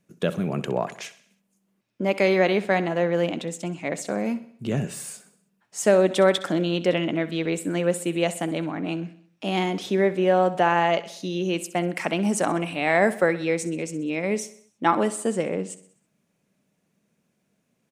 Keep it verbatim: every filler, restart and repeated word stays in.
definitely one to watch. Nick, are you ready for another really interesting hair story? Yes. So George Clooney did an interview recently with C B S Sunday Morning, and he revealed that he has been cutting his own hair for years and years and years, not with scissors.